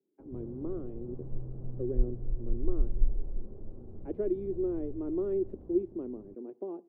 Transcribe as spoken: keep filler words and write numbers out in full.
my mind around my mind. I try to use my, my mind to police my mind, or my thoughts